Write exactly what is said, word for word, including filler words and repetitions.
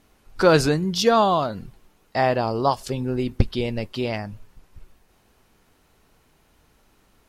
"Cousin John," Ada laughingly began again.